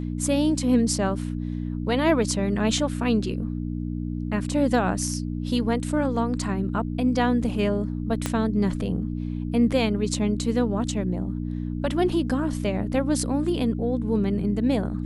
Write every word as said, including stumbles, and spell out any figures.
saying to himself, "When I return, I shall find you." After thus, he went for a long time up and down the hill, but found nothing, and then returned to the water mill. But when he got there, there was only an old woman in the mill.